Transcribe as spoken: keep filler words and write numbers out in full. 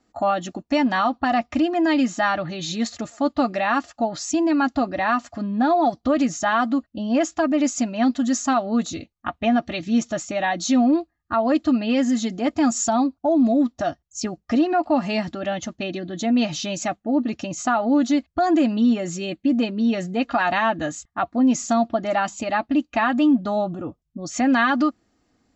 Código Penal para criminalizar o registro fotográfico ou cinematográfico não autorizado em estabelecimento de saúde. A pena prevista será de um a oito meses de detenção ou multa. Se o crime ocorrer durante o período de emergência pública em saúde, pandemias e epidemias declaradas, a punição poderá ser aplicada em dobro. No Senado,